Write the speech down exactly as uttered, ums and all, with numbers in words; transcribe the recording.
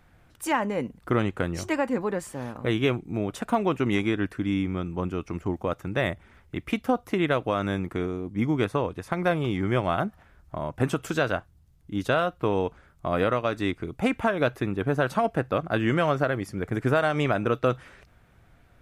지 않은 그러니까요. 시대가 돼버렸어요. 그러니까 이게 뭐 책 한 권 좀 얘기를 드리면 먼저 좀 좋을 것 같은데 이 피터 틸이라고 하는 그 미국에서 이제 상당히 유명한 어, 벤처 투자자이자 또 어, 여러 가지 그 페이팔 같은 이제 회사를 창업했던 아주 유명한 사람이 있습니다. 근데 그 사람이 만들었던